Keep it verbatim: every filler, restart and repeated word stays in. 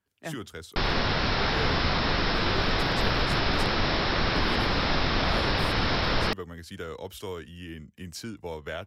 Ja. syvogtres. Okay. Man kan sige, der opstår i en, en tid, hvor verden